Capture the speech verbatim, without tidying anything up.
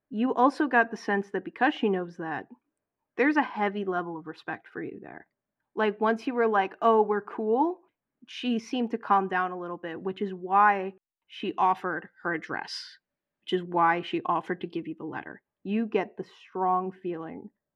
you also got the sense that because she knows that, there's a heavy level of respect for you there. Like, once you were like, oh, we're cool, she seemed to calm down a little bit, which is why she offered her address, which is why she offered to give you the letter. You get the strong feeling